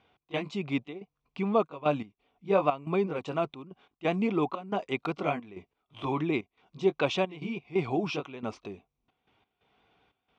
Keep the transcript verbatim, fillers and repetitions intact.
त्यांची गीते किंवा कवाली या वाङ्मयीन रचनातून त्यांनी लोकांना एकत्र आणले, जोडले, जे कशानेही हे होऊ शकले नसते.